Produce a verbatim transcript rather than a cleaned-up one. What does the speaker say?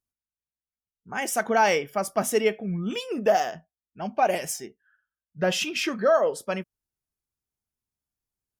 Mas Sakurai faz parceria com Linda, não parece, da Shinshu Girls para